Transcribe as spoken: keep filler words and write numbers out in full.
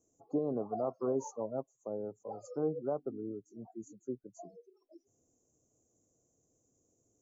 Gain of an operational amplifier falls very rapidly with increasing frequency.